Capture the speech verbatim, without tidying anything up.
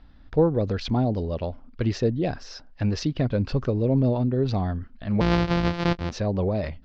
Poor Brother smiled a little, but he said yes, and the sea captain took the little mill under his arm and went and sailed away.